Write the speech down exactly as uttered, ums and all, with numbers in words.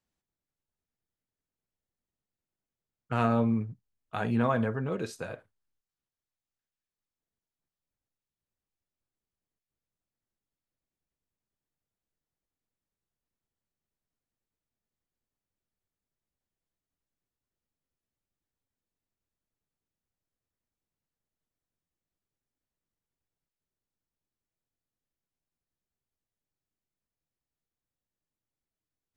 Um, uh, you know, I never noticed that.